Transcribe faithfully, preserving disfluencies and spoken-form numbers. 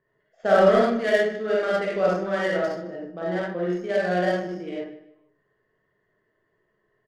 Zaborrontzia ez zu emateko asmoa ere bazuten, baina poliziak galarazi zien.